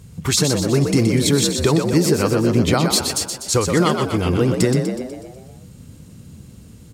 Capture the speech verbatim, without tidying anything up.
percent of LinkedIn users don't visit other leading job sites. So if you're not looking on LinkedIn,